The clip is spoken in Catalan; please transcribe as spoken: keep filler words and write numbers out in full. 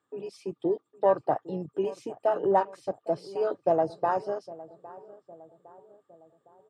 sol·licitud porta implícita l'acceptació de les bases